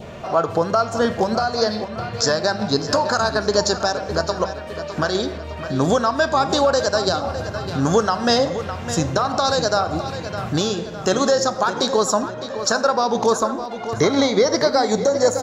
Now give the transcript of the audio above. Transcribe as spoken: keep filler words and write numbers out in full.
వాడు పొందాల్సినవి పొందాలి అని జగన్ ఎంతో కరాఖండిగా చెప్పారు గతంలో. మరి నువ్వు నమ్మే పార్టీ ఓడే కదయ్యా, నువ్వు నమ్మే సిద్ధాంతాలే కదా అవి. నీ తెలుగుదేశం పార్టీ కోసం, చంద్రబాబు కోసం ఢిల్లీ వేదికగా యుద్ధం చేస్తా